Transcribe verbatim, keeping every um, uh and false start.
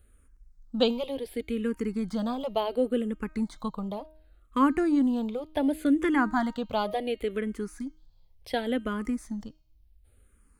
బెంగళూరు సిటీలో తిరిగే జనాల బాగోగులను పట్టించుకోకుండా ఆటో యూనియన్లు తమ సొంత లాభాలకే ప్రాధాన్యత ఇవ్వడం చూసి చాలా బాధేసింది.